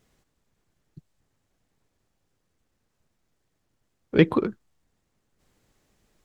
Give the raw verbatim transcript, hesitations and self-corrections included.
E, co-